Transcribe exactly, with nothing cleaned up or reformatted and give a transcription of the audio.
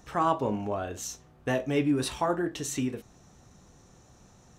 problem was that maybe it was harder to see the